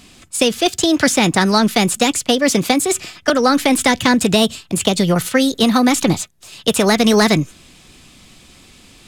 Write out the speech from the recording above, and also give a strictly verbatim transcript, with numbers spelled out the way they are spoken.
Save fifteen percent on Long Fence decks, pavers, and fences. Go to long fence dot com today and schedule your free in-home estimate. It's eleven eleven.